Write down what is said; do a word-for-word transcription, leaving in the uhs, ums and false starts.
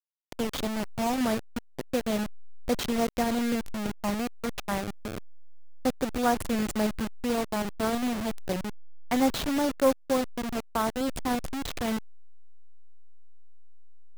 thinking that all might be forgiven, that she had done in making many good chances, that the blessings might be sealed on her and her husband, and that she might go forth from her father's house in strength